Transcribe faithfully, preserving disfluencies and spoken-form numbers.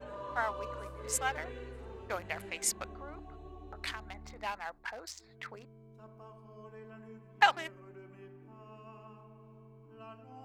for our weekly newsletter, joined our Facebook group, or commented on our posts, tweet, tell him